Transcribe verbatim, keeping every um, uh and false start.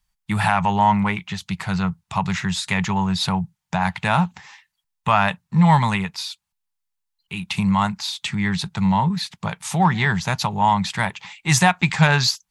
you have a long wait just because a publisher's schedule is so backed up. But normally it's eighteen months, two years at the most, but four years, that's a long stretch. Is that because